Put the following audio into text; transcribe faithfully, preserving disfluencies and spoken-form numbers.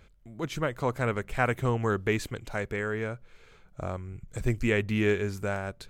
what you might call kind of a catacomb or a basement type area. Um, I think the idea is that